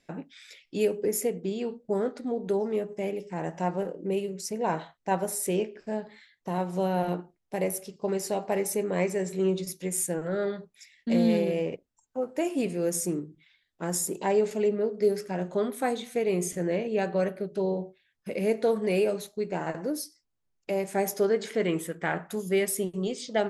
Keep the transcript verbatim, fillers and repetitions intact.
E eu percebi o quanto mudou minha pele, cara. Tava meio, sei lá, tava seca, tava. Parece que começou a aparecer mais as linhas de expressão. Hum, É, foi terrível, assim. Assim. Aí eu falei, meu Deus, cara, como faz diferença, né? E agora que eu tô, retornei aos cuidados, é, faz toda a diferença, tá? Tu vê, assim, nitidamente